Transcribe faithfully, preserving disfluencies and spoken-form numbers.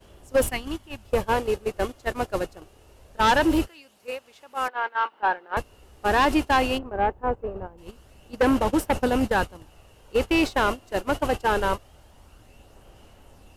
स्वसैनिकेभ्यः निर्मितं चर्मकवचं। प्रारम्भिकयुद्धे विषबाणानां कारणात् पराजितायै मराठासेनायै इदं बहु सफलं जातम्। एतेषां चर्मकवचानां